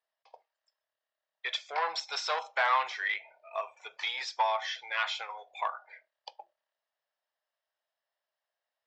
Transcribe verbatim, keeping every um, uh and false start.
It forms the south boundary of the Biesbosch National Park.